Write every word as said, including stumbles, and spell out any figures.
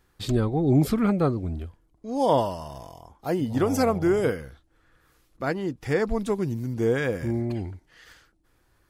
시냐고 응수를 한다는군요. 우와. 아니 이런 어. 사람들 많이 대본 적은 있는데 음.